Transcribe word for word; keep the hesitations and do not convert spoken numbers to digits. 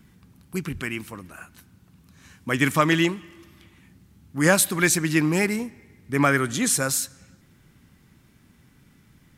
We're preparing for that. My dear family, we ask to Blessed Virgin Mary, the Mother of Jesus,